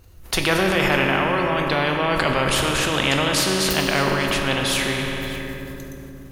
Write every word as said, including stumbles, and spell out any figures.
Together they had an hour-long dialogue about social analysis and outreach ministry.